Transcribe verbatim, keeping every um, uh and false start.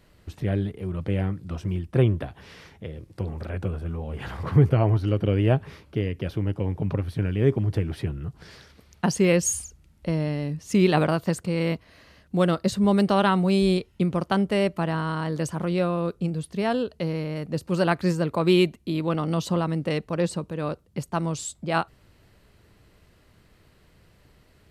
Industrial Europea dos mil treinta. Eh, todo un reto, desde luego, ya lo comentábamos el otro día, que, que asume con, con profesionalidad y con mucha ilusión, ¿no? Así es. Eh, sí, la verdad es que bueno, es un momento ahora muy importante para el desarrollo industrial eh, después de la crisis del COVID y bueno, no solamente por eso, pero estamos ya